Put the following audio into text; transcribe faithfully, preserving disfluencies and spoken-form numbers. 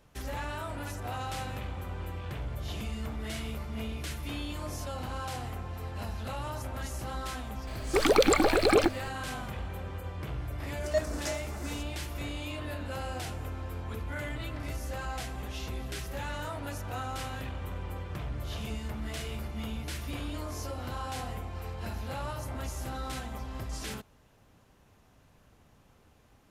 Down a spot, you make me feel so high. I've lost my signs. Down, girl, make me feel alive. With burning desire, shivers down my spine. You make me feel so high. I've lost my signs.